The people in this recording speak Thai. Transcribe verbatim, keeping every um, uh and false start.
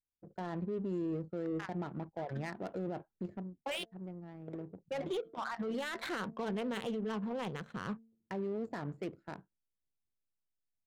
การที่บีเคยสมัครมาก่อนเนี้ยว่าเออแบบมีคเฮ้ยำทำยังไงอะไรพวกเนี้ยงั้นพี่ขออนุญาตถามก่อนได้ไหมอายุเราเท่าไหร่นะคะอายุสามสิบค่ะ